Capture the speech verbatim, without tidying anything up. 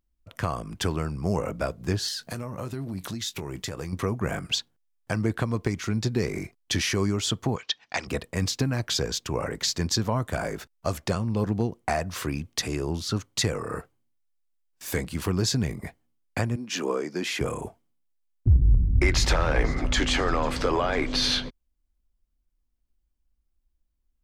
com to learn more about this and our other weekly storytelling programs. And become a patron today to show your support and get instant access to our extensive archive of downloadable ad-free tales of terror. Thank you for listening and enjoy the show. It's time to turn off the lights